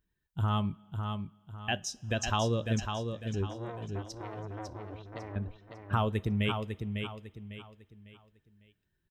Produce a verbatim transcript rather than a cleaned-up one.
Um, um, that's that's how the that's how the image and how they can make how they can make how they can make how they can make